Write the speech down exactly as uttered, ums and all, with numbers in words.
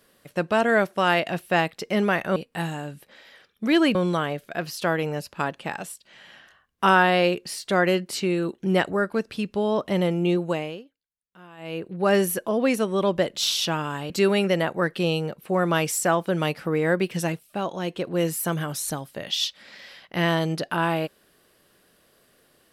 The butterfly effect in my own of really own life of starting this podcast. I started to network with people in a new way. I was always a little bit shy doing the networking for myself and my career because I felt like it was somehow selfish. And I